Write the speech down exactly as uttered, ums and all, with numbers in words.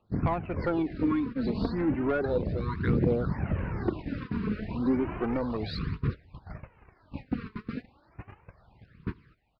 Pontchartrain Point is a huge redhead rock out there. You look for numbers.